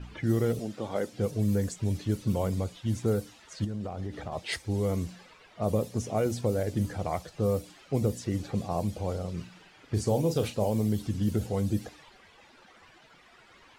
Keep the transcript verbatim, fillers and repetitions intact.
Türe unterhalb der unlängst montierten neuen Markise zieren lange Kratzspuren. Aber das alles verleiht ihm Charakter und erzählt von Abenteuern. Besonders erstaunen mich die liebevollen Details.